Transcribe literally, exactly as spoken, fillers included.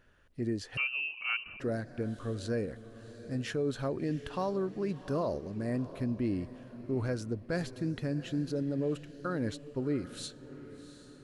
It is abstract and prosaic, and shows how intolerably dull a man can be who has the best intentions and the most earnest beliefs.